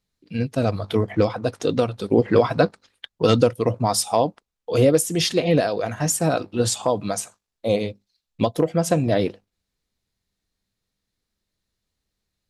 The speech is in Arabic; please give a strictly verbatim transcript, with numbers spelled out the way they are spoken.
ان انت لما تروح لوحدك تقدر تروح لوحدك، وتقدر تروح مع اصحاب. وهي بس مش لعيله قوي، انا حاسسها لاصحاب مثلا. إيه، ما تروح مثلا لعيله.